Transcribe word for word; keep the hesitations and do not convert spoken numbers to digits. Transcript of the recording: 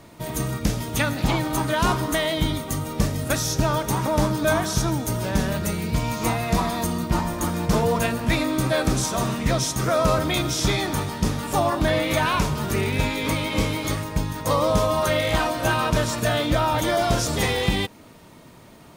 kan hindra mig, för snart kommer solen igen. Och den vinden som just rör min kind får mig att le. Och är allra bäst där jag just är.